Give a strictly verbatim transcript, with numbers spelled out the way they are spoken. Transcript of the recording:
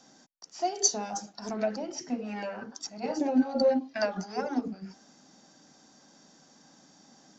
В цей час громадянська війна в царя з народом набула нових